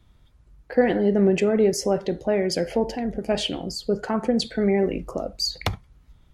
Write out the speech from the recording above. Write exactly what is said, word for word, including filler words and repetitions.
Currently, the majority of selected players are full-time professionals with Conference Premier League clubs.